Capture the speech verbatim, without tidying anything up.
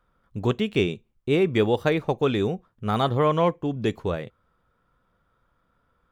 গতিকেই এই ব্যৱসায়ীসকলেও নানা ধৰণৰ টোপ দেখুৱায়